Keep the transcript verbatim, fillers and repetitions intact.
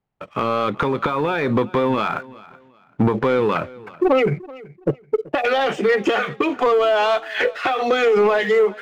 А, колокола и БПЛА. БПЛА. Она слетела купола, а мы звоним